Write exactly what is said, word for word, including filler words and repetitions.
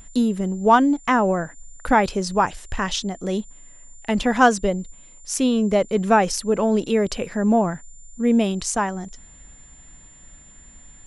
"Even one hour," cried his wife passionately, and her husband, seeing that advice would only irritate her more, remained silent.